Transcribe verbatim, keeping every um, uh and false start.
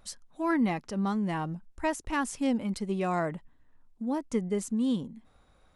Horn-necked among them, pressed past him into the yard. What did this mean?